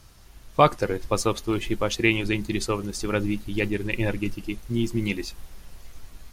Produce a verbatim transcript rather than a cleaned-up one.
Факторы, способствующие поощрению заинтересованности в развитии ядерной энергетики, не изменились.